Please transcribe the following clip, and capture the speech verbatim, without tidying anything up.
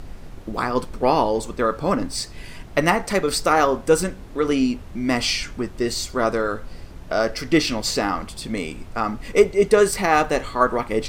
wild brawls with their opponents. And that type of style doesn't really mesh with this rather uh, traditional sound to me. Um, it, it does have that hard rock edge